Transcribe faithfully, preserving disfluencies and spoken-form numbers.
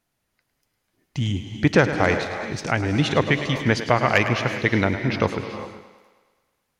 Die Bitterkeit ist eine nicht objektiv messbare Eigenschaft der genannten Stoffe.